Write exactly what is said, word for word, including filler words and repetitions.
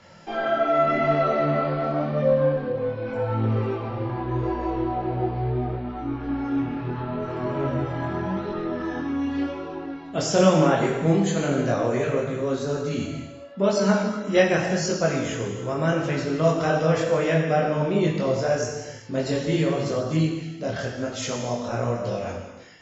السلام علیکم شنونده های رادیو آزادی. باز هم یک هفته سپری شد و من فیض الله قرداش با یک برنامه تازه از مجله آزادی در خدمت شما قرار دارم.